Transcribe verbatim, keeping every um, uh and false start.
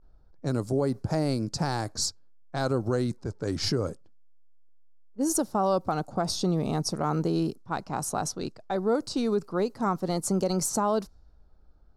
and avoid paying tax at a rate that they should. This is a follow-up on a question you answered on the podcast last week. I wrote to you with great confidence in getting solid